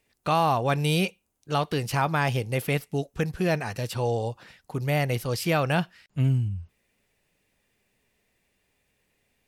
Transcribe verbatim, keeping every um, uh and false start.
ก็วันนี้เราตื่นเช้ามาเห็นใน Facebook เพื่อนๆอาจจะโชว์คุณแม่ในโซเชียลเนอะอืม